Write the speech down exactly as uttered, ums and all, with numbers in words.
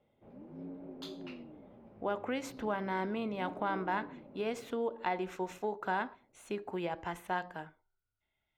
Wakristo wanaamini ya kwamba Yesu alifufuka siku ya Pasaka.